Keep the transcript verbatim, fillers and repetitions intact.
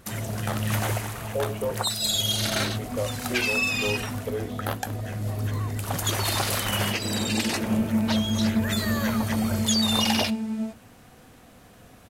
ocho, uno, dos, tres.